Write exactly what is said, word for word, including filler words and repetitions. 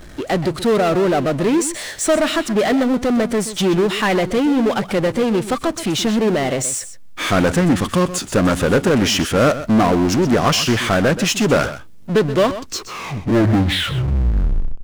الدكتورة رولا بدريس صرحت بأنه تم تسجيل حالتين مؤكدتين فقط في شهر مارس. حالتين فقط تماثلتا للشفاء مع وجود عشر حالات اشتباه بالضبط.